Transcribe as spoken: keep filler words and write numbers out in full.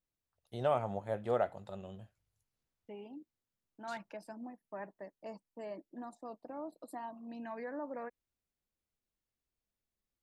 Y no, esa mujer llora contándome. Sí, no, es que eso es muy fuerte. Este, nosotros, o sea, mi novio logró